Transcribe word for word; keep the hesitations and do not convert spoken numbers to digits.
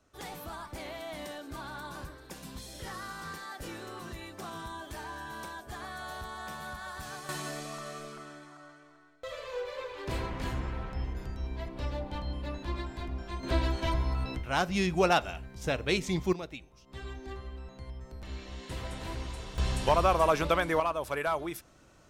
Ràdio Igualada, serveis informatius. Bona tarda, l'Ajuntament d'Igualada oferirà wifi